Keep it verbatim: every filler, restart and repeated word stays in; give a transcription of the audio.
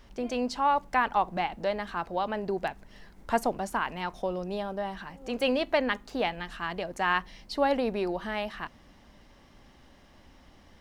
จริงๆชอบการออกแบบด้วยนะคะเพราะว่ามันดูแบบผสมผสานแนวโคโลเนียลด้วยค่ะจริงๆนี่เป็นนักเขียนนะคะเดี๋ยวจะช่วยรีวิวให้ค่ะ